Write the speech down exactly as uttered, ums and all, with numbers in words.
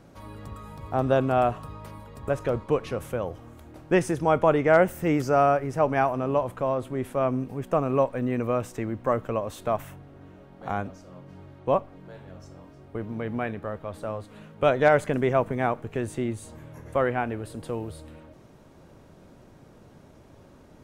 And then uh, let's go butcher Phil. This is my buddy Gareth. He's, uh, he's helped me out on a lot of cars. We've, um, we've done a lot in university. We broke a lot of stuff. Mainly and ourselves. What? Mainly ourselves. We, we mainly broke ourselves. But Gareth's going to be helping out because he's very handy with some tools.